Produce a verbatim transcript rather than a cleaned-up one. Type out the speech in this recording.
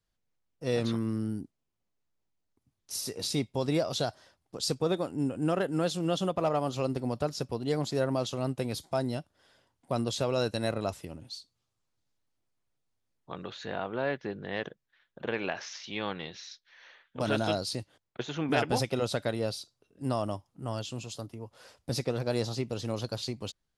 Eso. Em, sí, sí, podría, o sea, pues se puede, con- no, no re- no es, no es una palabra malsonante como tal, se podría considerar malsonante en España cuando se habla de tener relaciones. Cuando se habla de tener relaciones. O sea, Bueno, esto, nada, sí. esto es un Nada, pensé verbo. que lo sacarías. No, no, no, es un sustantivo. Pensé que lo sacarías así, pero si no lo sacas así, pues.